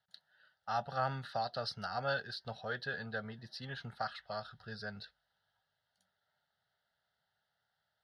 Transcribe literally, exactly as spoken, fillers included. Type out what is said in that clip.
Abraham Vaters Name ist noch heute in der medizinischen Fachsprache präsent.